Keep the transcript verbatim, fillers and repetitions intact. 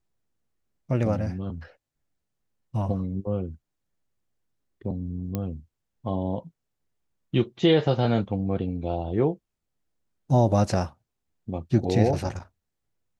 빨리 말해. 동물, 어, 동물, 동물. 어, 육지에서 사는 동물인가요? 어, 맞아. 육지에서 맞고, 살아.